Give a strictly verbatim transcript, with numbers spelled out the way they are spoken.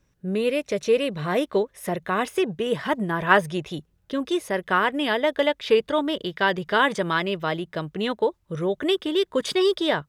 मेरे चचेरे भाई को सरकार से बेहद नाराजगी थी क्योंकि सरकार ने अलग अलग क्षेत्रों में एकाधिकार जमाने वाली कंपनियों को रोकने के लिए कुछ नहीं किया।